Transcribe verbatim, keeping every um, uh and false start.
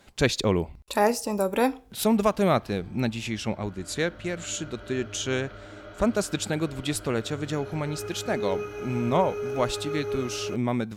Cześć Olu. Cześć, dzień dobry. Są dwa tematy na dzisiejszą audycję. Pierwszy dotyczy fantastycznego dwudziestolecia Wydziału Humanistycznego. No, właściwie tu już mamy